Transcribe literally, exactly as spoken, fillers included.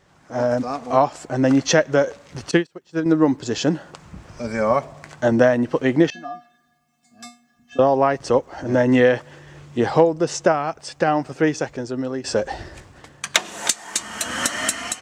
um, off, and then you check that the two switches are in the run position. There they are. And then you put the ignition on, yeah. So all light up, and then you you hold the start down for three seconds and release it.